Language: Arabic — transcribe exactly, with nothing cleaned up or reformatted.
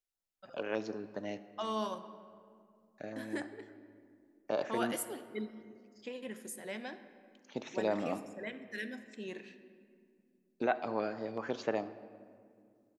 غازل البنات. اه. آه آه هو فيلم. اسم الفيلم خير في سلامة خير في ولا سلامة، خير اه. في سلامة سلامة في خير؟ لا، هو هو خير في سلامة.